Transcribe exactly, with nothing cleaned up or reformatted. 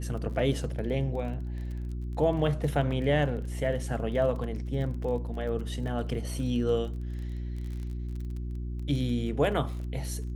es en otro país, otra lengua, cómo este familiar se ha desarrollado con el tiempo, cómo ha evolucionado, crecido. Y bueno, es